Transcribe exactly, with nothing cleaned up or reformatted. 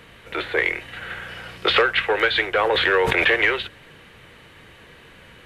The scene. The search for missing Dallas hero continues.